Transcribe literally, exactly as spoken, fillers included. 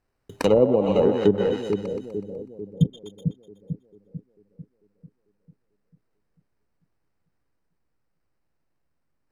كلام ولا ايه الدنيا؟